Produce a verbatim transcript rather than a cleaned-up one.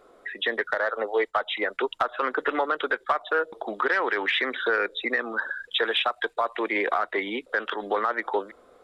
oxigen de care are nevoie pacientul, astfel încât în momentul de față cu greu reușim să ținem cele șapte paturi A T I pentru bolnavii COVID